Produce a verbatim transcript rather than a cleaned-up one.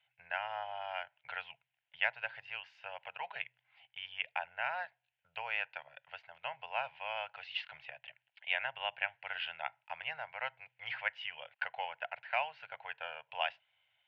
на грозу. Я туда ходил с подругой, и она до этого в основном была в классическом театре. И она была прям поражена. А мне, наоборот, не хватило какого-то артхауса, какой-то пластики.